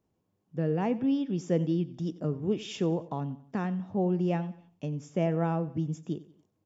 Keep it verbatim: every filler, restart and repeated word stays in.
the library recently did a roadshow on Tan Howe Liang and Sarah Winstedt